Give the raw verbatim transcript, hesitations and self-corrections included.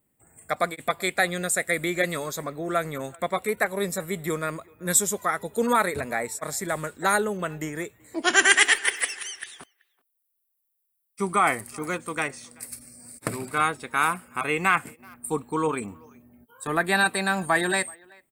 Kapag ipakita nyo na sa kaibigan nyo o sa magulang nyo, papakita ko rin sa video na nasusuka ako. Kunwari lang guys, para sila lalong mandiri. Sugar. Sugar to guys. Sugar, tsaka harina. Food coloring. So lagyan natin ng violet.